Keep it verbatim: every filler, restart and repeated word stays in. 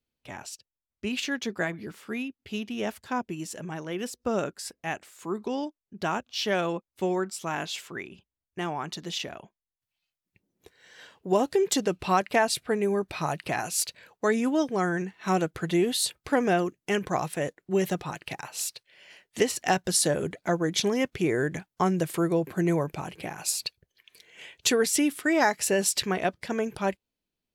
podcast. Be sure to grab your free P D F copies of my latest books at frugal.show forward slash free. Now on to the show. Welcome to the Podcastpreneur Podcast, where you will learn how to produce, promote, and profit with a podcast. This episode originally appeared on the Frugalpreneur Podcast. To receive free access to my upcoming podcast,